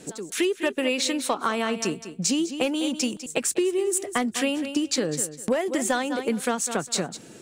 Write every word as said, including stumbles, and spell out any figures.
Free preparation for I I T, J E E T, experienced and trained teachers, well-designed infrastructure.